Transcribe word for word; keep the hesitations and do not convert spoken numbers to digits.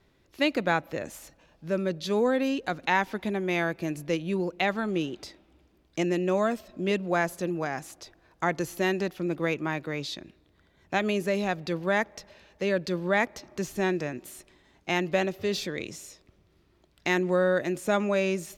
Think about this. The majority of African Americans that you will ever meet in the North, Midwest, and West are descended from the Great Migration. That means they have direct, they are direct descendants and beneficiaries, and were in some ways